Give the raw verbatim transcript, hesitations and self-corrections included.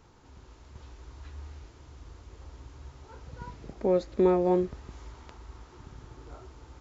пост мэлон